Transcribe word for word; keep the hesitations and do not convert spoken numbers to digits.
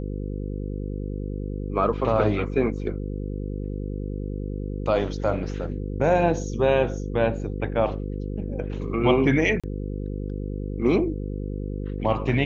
معروف اكتر من طيب اسينسيو. طيب استنى استنى بس بس بس افتكرت. مم. مارتينيز. مين؟ مارتينيز.